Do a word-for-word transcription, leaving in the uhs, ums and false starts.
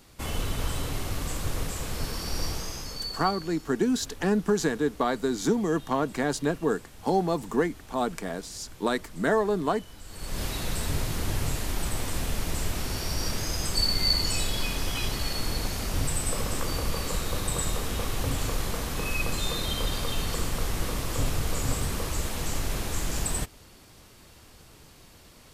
Proudly produced and presented by the Zoomer Podcast Network, home of great podcasts like Marilyn Light.